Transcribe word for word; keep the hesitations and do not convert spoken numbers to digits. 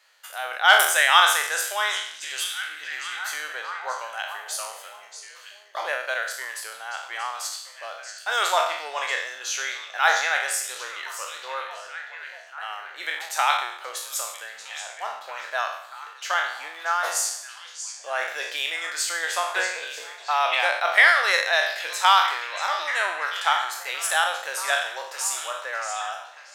I would I would say honestly at this point you can just you can use YouTube and work on that for yourself and probably have a better experience doing that, to be honest. But I know there's a lot of people who want to get in the industry, and I G N I guess is a good way to get your foot in the door. But um, even Kotaku posted something at one point about trying to unionize like the gaming industry or something. Um, yeah. Apparently at Kotaku, I don't really know where Kotaku's based out of because you'd have to look to see what their uh,